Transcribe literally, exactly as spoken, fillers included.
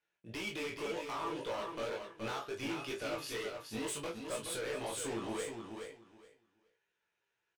D day کو عام طور پر ناقدین کی طرف سے مثبت تبصرے موصول ہوئے